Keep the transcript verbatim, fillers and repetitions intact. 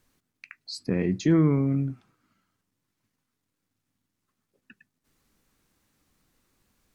Stay tuned.